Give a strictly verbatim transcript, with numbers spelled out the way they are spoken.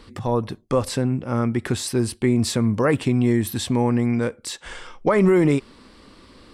pod button um, because there's been some breaking news this morning that Wayne Rooney